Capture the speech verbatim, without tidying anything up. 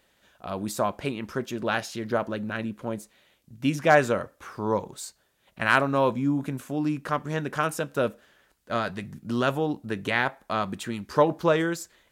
Uh, we saw Peyton Pritchard last year drop like ninety points. These guys are pros. And I don't know if you can fully comprehend the concept of uh, the level, the gap uh, between pro players